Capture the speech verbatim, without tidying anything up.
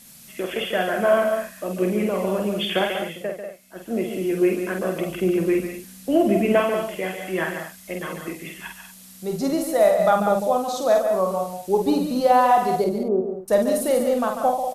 official na babonino ho ni instruction say asumesi yewe anodinti yewe wo bibi na wo tiasia e na wo bibisa me jidi se bambofo no so e kro no wo bibia de de ni se me se me makọ